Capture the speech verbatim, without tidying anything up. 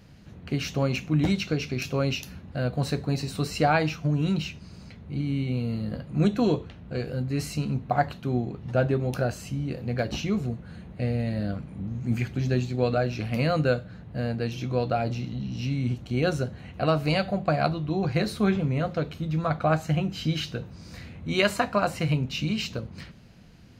questões políticas, questões, uh, consequências sociais ruins, e muito uh, desse impacto da democracia negativo, é, em virtude das desigualdades de renda, é, das desigualdades de riqueza, ela vem acompanhado do ressurgimento aqui de uma classe rentista. E essa classe rentista